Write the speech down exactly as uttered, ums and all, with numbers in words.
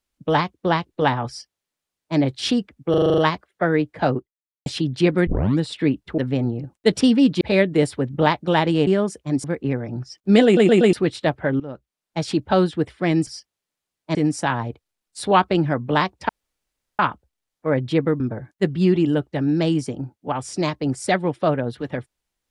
black, black blouse, and a cheek black furry coat. She gibbered on the street toward the venue. The T V paired this with black gladiator heels and silver earrings. Millie switched up her look as she posed with friends and inside, swapping her black top for a gibber. The beauty looked amazing while snapping several photos with her